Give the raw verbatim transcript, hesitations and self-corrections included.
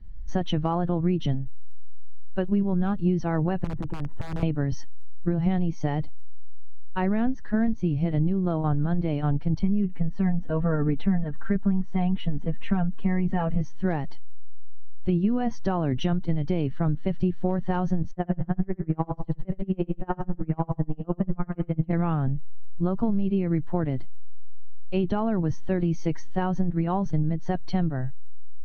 such a volatile region. But we will not use our weapons against our neighbors, Rouhani said. Iran's currency hit a new low on Monday on continued concerns over a return of crippling sanctions if Trump carries out his threat. The U S dollar jumped in a day from fifty-four thousand seven hundred riyals to fifty-eight thousand riyals in the open market in Iran, local media reported. A dollar was thirty-six thousand riyals in mid-September.